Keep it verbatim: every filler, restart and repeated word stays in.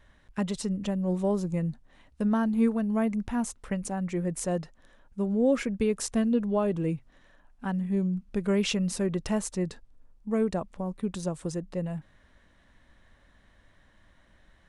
Adjutant General Wolzogen, the man who, when riding past Prince Andrew, had said, "The war should be extended widely," and whom Bagration so detested, rode up while Kutuzov was at dinner.